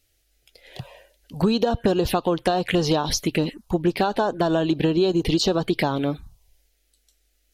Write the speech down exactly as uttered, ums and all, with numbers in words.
Guida per le facoltà ecclesiastiche, pubblicata dalla Libreria Editrice Vaticana.